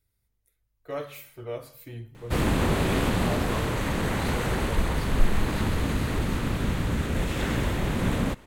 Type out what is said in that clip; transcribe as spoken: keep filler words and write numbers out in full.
Koch's philosophy was